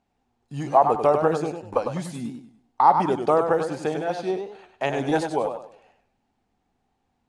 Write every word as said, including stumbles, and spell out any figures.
You, I'm a third person, but you see, I'll be the third person saying that shit, and then guess what?